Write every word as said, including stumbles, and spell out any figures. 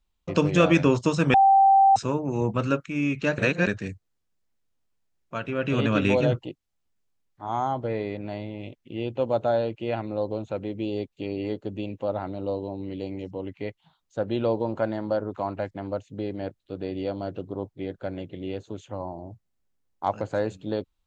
ये तो तुम जो अभी यार। दोस्तों से मिले हो वो मतलब कि क्या करे कर रहे थे? पार्टी वार्टी होने यही कि वाली है क्या? बोला कि हाँ भाई, नहीं ये तो बताया कि हम लोगों सभी भी एक एक दिन पर हमें लोगों मिलेंगे बोल के। सभी लोगों का नंबर कांटेक्ट नंबर्स भी मैं तो दे दिया, मैं तो ग्रुप क्रिएट करने के लिए सोच रहा हूँ। आपका अच्छा। सजेस्ट ले